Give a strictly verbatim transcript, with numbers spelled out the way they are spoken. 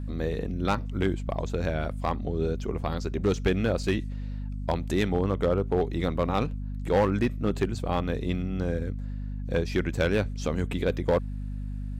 med en lang løs pause her frem mod Tour de France. Det bliver spændende at se, om det er måden at gøre det på. Egan Bernal gjorde lidt noget tilsvarende inden øh, Giro d'Italia, som jo gik rigtig godt.